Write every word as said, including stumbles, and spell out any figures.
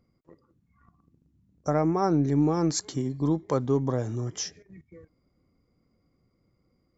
роман лиманский группа добрая ночь